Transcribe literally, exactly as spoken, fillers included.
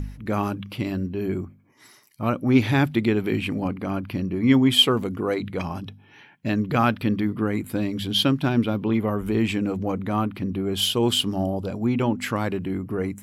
God can do. Uh, we have to get a vision of what God can do. You know, we serve a great God, and God can do great things. And sometimes I believe our vision of what God can do is so small that we don't try to do great